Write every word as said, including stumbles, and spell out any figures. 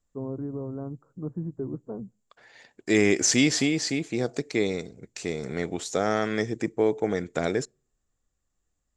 como ruido blanco. No sé si te gustan. Eh, sí, sí, sí, fíjate que, que me gustan ese tipo de documentales.